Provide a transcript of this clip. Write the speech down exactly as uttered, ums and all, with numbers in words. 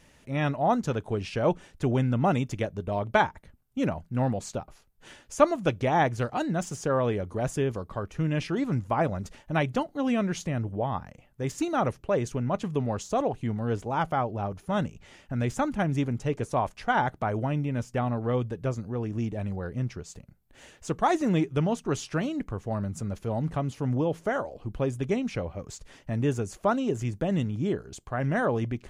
and onto the quiz show to win the money to get the dog back. You know, normal stuff. Some of the gags are unnecessarily aggressive or cartoonish or even violent, and I don't really understand why. They seem out of place when much of the more subtle humor is laugh-out-loud funny, and they sometimes even take us off track by winding us down a road that doesn't really lead anywhere interesting. Surprisingly, the most restrained performance in the film comes from Will Ferrell, who plays the game show host, and is as funny as he's been in years, primarily because